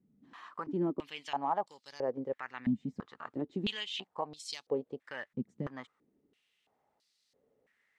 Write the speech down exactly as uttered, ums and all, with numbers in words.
Continuă conferința anuală Cooperarea dintre Parlament și societatea civilă și Comisia Politică Externă